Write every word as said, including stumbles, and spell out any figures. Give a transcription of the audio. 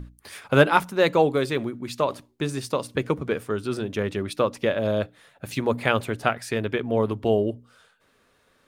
And then after their goal goes in, we, we start to, business starts to pick up a bit for us, doesn't it, J J? We start to get uh, a few more counter attacks in, a bit more of the ball.